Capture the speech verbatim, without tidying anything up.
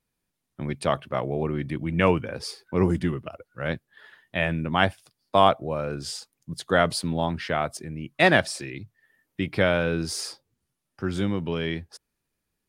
And we talked about, well, what do we do? We know this. What do we do about it, right? And my th- thought was, let's grab some long shots in the N F C, because presumably